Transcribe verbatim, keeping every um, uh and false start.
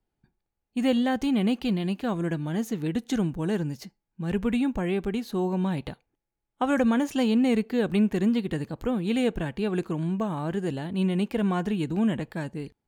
இது எல்லாத்தையும் நினைக்க நினைக்க அவளோட மனசு வெடிச்சிரும் போல இருந்துச்சு. மறுபடியும் பழையபடி சோகமா ஆயிட்டா. அவளோட மனசுல என்ன இருக்கு அப்படின்னு தெரிஞ்சுக்கிட்டதுக்கு அப்புறம் இளைய பிராட்டி அவளுக்கு ரொம்ப ஆறுதலா, நீ நினைக்கிற மாதிரி எதுவும் நடக்காது,